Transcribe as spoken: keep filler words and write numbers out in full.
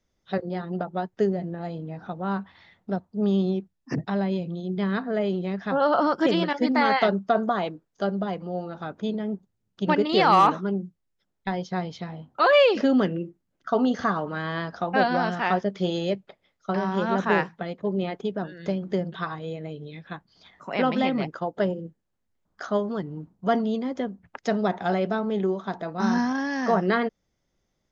สัญญาณแบบว่าเตือนอะไรอย่างเงี้ยค่ะว่าแบบมีอะไรอย่างนี้นะอะไรอย่างเงี้ยค่ะเออเออเออก็เห็นมันขึ้นดีนะพี่แต่มาตอนตอนบ่ายตอนบ่ายโมงอะค่ะพี่นั่งกินก๋วยเตี๋ยววันนี้เหรออยู่แล้วมันใช่ใช่ใช่เอ้ยคือเหมือนเขามีข่าวมาเขาเออเออบอกว่าค่ะเขาจะเทสเขาอ๋อจะเทสระบค่ะบไปพวกเนี้ยที่แบอืบแจ้งเตือนมภัยอะไรอย่างเงี้ยค่ะของแอรอบแรกมไม่เห็นเนี่ยเหมือนเขาไปเขาเหมือนวันนี้น่าจะจังหวัดอะไรบ้างไม่รู้ค่ะแต่ว่าอ่าก่อนหน้า